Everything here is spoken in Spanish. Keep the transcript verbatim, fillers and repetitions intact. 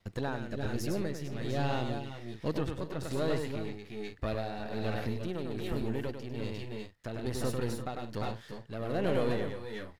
Atlanta, porque si vos me decís Miami, otros, otras ciudades que, que para el argentino y el futbolero tiene tal vez otro impacto, la verdad no lo veo.